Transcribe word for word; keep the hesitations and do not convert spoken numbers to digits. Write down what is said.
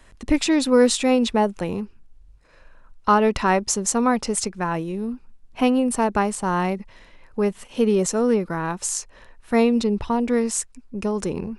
The pictures were a strange medley. Autotypes of some artistic value, hanging side by side with hideous oleographs, framed in ponderous gilding.